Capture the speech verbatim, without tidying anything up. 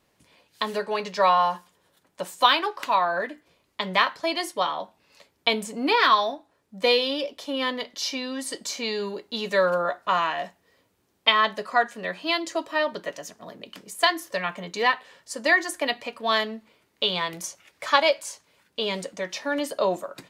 and they're going to draw the final card and that plate as well. And now they can choose to either uh, add the card from their hand to a pile, but that doesn't really make any sense. They're not going to do that. So they're just going to pick one and cut it, and their turn is over.